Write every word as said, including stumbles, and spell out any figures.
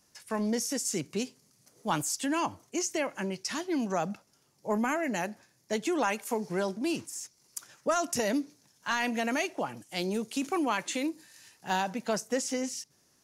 from Mississippi wants to know, is there an Italian rub or marinade that you like for grilled meats? Well, Tim, I'm gonna make one, and you keep on watching uh, because this is